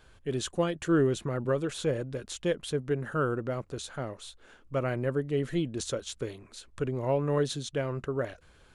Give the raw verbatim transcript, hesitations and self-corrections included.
It is quite true, as my brother said, that steps have been heard about this house, but I never gave heed to such things, putting all noises down to rats.